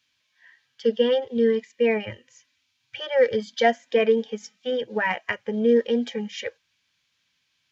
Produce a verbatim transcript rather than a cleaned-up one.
to gain new experience. Peter is just getting his feet wet at the new internship.